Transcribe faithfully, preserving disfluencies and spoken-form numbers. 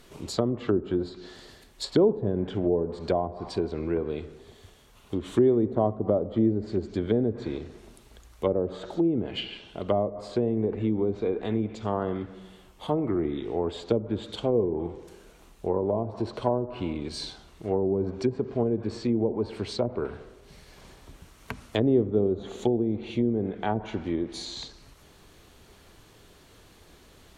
And some churches still tend towards Docetism, really, who freely talk about Jesus' divinity, but are squeamish about saying that he was at any time hungry, or stubbed his toe, or lost his car keys, or was disappointed to see what was for supper. Any of those fully human attributes